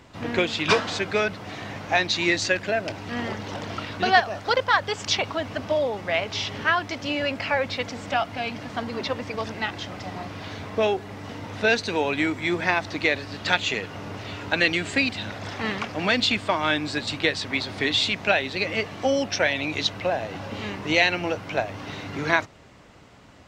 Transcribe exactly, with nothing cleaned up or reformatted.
because she looks so good and she is so clever. Mm. Well, uh, what about this trick with the ball, Reg? How did you encourage her to start going for something which obviously wasn't natural to her? Well, first of all, you, you have to get her to touch it, and then you feed her. Mm. And when she finds that she gets a piece of fish, she plays. Again, it, all training is play, mm. the animal at play. You have